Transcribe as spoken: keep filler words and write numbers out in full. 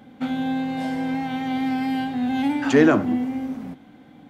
Ceylan mı?